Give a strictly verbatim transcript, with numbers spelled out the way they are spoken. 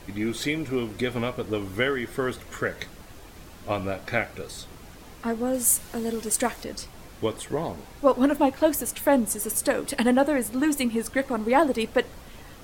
You seem to have given up at the very first prick on that cactus. I was a little distracted. What's wrong? Well, one of my closest friends is a stoat, and another is losing his grip on reality, but